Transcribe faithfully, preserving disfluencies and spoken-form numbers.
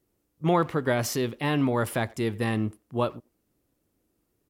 more progressive and more effective than what